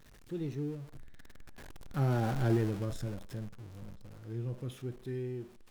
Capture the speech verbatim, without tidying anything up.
tous les jours à aller là-bas, ça leur tente pour eux. Ils n'ont pas souhaité